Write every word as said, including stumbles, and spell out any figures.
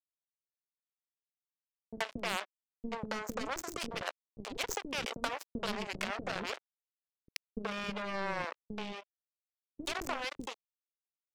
Vamos a asegurar que yo sé que estamos planificando todavía, pero quiero saber si